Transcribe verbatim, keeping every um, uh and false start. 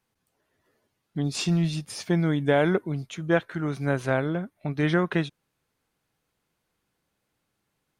Une sinusite sphénoïdale ou une tuberculose nasale ont déjà occasionné